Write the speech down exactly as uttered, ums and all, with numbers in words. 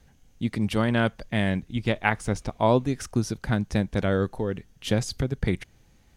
You can join up and you get access to all the exclusive content that I record just for the Patreon.